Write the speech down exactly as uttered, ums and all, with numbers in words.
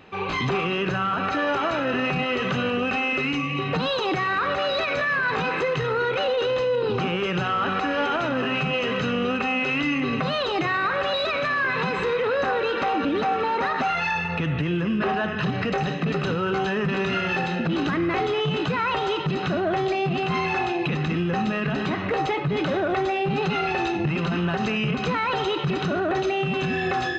ये रात और ये दूरी मेरा मिलना है जरूरी, ये रात और ये दूरी मेरा मिलना है जरूरी। के दिल मेरा के दिल मेरा धक धक डोले, दीवाना ले जाए ये खोले। के दिल मेरा धक धक डोले, दीवाना ले जाए ये खोले।